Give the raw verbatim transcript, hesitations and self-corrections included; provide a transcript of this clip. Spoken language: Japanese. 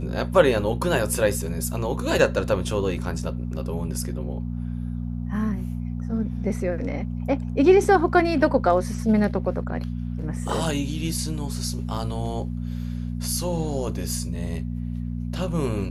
やっぱりあの屋内は辛いですよね。あの屋外だったら多分ちょうどいい感じだだと思うんですけども。はい、そうですよね。え、イギリスは他にどこかおすすめなとことかあります？ああ、イギリスのおすすめ、あのそうですね。多分